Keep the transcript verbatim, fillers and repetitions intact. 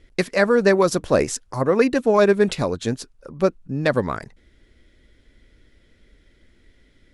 If ever there was a place utterly devoid of intelligence, but never mind.